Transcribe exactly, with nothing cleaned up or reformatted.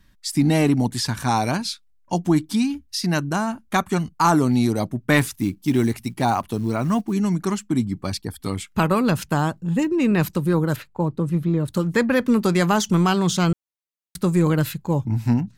στην έρημο της Σαχάρας, όπου εκεί συναντά κάποιον άλλον ήρωα που πέφτει κυριολεκτικά από τον ουρανό, που είναι ο μικρός πρίγκιπας κι αυτός. Παρ' όλα αυτά δεν είναι αυτοβιογραφικό το βιβλίο αυτό. Δεν πρέπει να το διαβάσουμε μάλλον σαν αυτοβιογραφικό. Mm-hmm.